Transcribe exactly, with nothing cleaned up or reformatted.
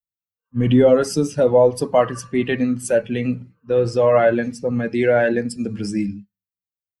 Madeirists have also participated in settling the Azore Islands, the Madeira Islands and Brazil.